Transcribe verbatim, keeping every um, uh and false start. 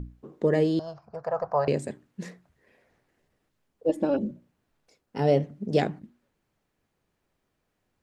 Por ahí yo creo que podría ser. Está bueno. A ver, ya.